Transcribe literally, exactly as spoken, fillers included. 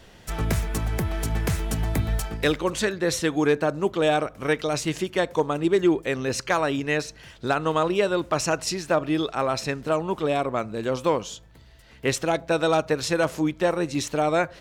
El Consell de Seguretat Nuclear reclassifica com a nivell u en l'escala I N E S l'anomalia del passat sis d'abril a la central nuclear Vandellòs dos. Es tracta de la tercera fuita registrada